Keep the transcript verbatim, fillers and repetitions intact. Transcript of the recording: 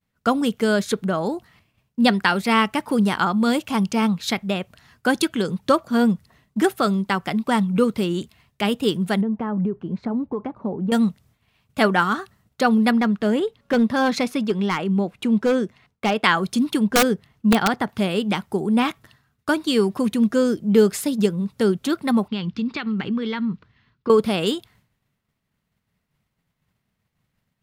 có nguy cơ sụp đổ, nhằm tạo ra các khu nhà ở mới khang trang, sạch đẹp, có chất lượng tốt hơn, góp phần tạo cảnh quan đô thị, cải thiện và nâng cao điều kiện sống của các hộ dân. Theo đó, trong năm năm tới, Cần Thơ sẽ xây dựng lại một chung cư, cải tạo chín chung cư, nhà ở tập thể đã cũ nát. Có nhiều khu chung cư được xây dựng từ trước năm một nghìn chín trăm bảy mươi lăm. Cụ thể,